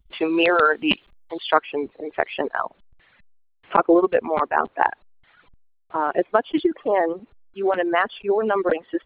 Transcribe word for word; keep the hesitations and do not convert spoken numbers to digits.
to mirror the instructions in Section L. Talk a little bit more about that. Uh, as much as you can, you want to match your numbering system